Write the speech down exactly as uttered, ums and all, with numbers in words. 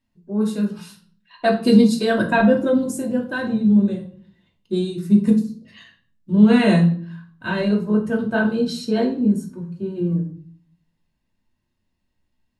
Poxa, é porque a gente entra- acaba entrando no sedentarismo, né? Que fica, não é? Aí eu vou tentar mexer aí nisso, porque